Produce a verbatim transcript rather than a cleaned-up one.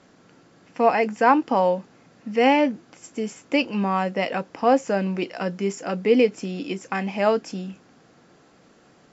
for example, there's this stigma that A person with A disability is unhealthy.